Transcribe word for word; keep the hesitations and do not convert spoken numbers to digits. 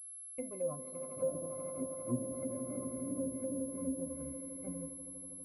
были ваши?